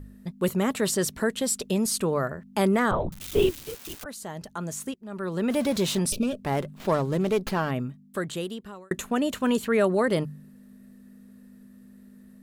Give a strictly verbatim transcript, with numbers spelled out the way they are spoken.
with mattresses purchased in-store. And now, save fifty percent on the Sleep Number Limited Edition Smart Bed for a limited time. For J D Power twenty twenty-three award in